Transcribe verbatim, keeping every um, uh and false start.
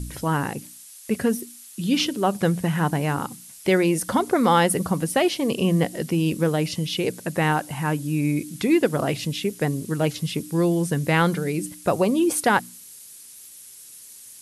flag, because you should love them for how they are. There is compromise and conversation in the relationship about how you do the relationship and relationship rules and boundaries. But when you start